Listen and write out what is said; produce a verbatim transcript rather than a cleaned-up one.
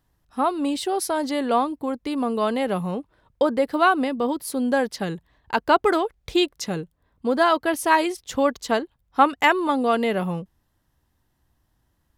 हम मीशोसँ जे लॉङ्ग कुर्ती मंगौने रहुँ ओ देखबामे बहुत सुन्दर छल आ कपड़ो ठीक छल मुदा ओकर साइज छोट छल, हम एम मंगौने रहुँ।